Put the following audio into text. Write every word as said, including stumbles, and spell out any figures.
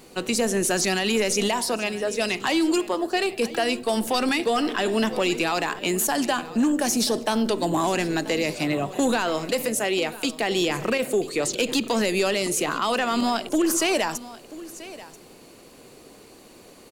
Noticias sensacionalistas, es decir, las organizaciones. Hay un grupo de mujeres que está disconforme con algunas políticas. Ahora, en Salta nunca se hizo tanto como ahora en materia de género. Juzgados, defensorías, fiscalías, refugios, equipos de violencia. Ahora vamos, pulseras.